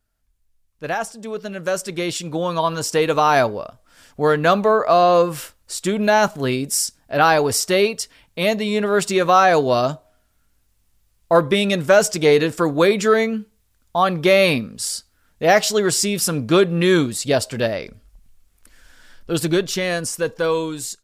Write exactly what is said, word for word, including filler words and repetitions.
that has to do with an investigation going on in the state of Iowa, where a number of student athletes at Iowa State and the University of Iowa are being investigated for wagering on games. They actually received some good news yesterday. There's a good chance that those